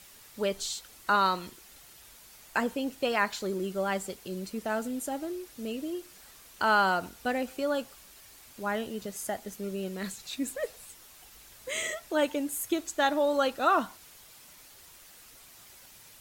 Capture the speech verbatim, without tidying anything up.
which um, I think they actually legalized it in two thousand seven, maybe. Um, but I feel like, why don't you just set this movie in Massachusetts? Like, and skipped that whole, like, oh.